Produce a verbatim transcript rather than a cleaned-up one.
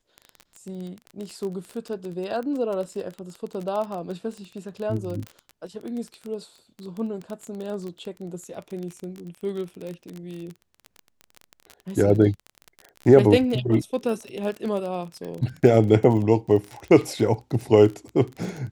sie nicht so gefüttert werden, sondern dass sie einfach das Futter da haben. Ich weiß nicht, wie ich es erklären soll. Mhm. Also ich habe irgendwie das Gefühl, dass so Hunde und Katzen mehr so checken, dass sie abhängig sind und Vögel vielleicht irgendwie, weiß Ja, ich denk, nicht. nee, Vielleicht aber denken die einfach, das Futter ist eh halt immer da. So. ja, ne, aber noch bei Vogel hat sich ja auch gefreut.